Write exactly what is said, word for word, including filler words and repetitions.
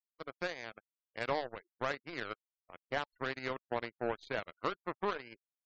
for the Fan, and always right here on Caps Radio twenty-four seven. Heard for free